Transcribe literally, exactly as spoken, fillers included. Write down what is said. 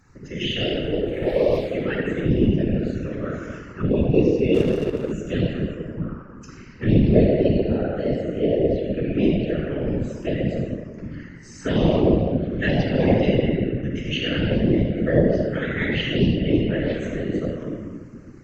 You might see at the store, and what this is stencil. And the great thing about this is you can make your own stencil. So that's what I did. The t-shirt I made first, I actually made my stencil.